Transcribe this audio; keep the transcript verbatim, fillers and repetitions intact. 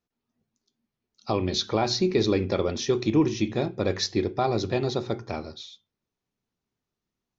El més clàssic és la intervenció quirúrgica per extirpar les venes afectades.